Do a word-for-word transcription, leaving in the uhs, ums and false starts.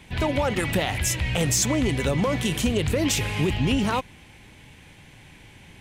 the Wonder Pets, and swing into the Monkey King adventure with Ni Hao